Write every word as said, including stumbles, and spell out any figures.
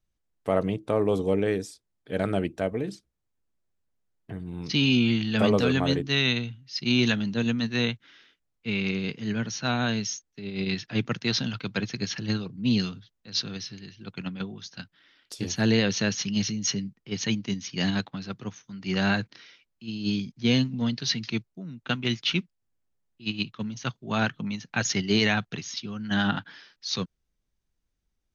Para mí todos los goles eran evitables, em, Sí, todos los del Madrid. lamentablemente, sí, lamentablemente eh, el Barça, este, hay partidos en los que parece que sale dormido. Eso a veces es lo que no me gusta. Que Sí, sale, o sea, sin esa, incen- esa intensidad, con esa profundidad. Y llegan momentos en que, pum, cambia el chip y comienza a jugar, comienza, acelera, presiona,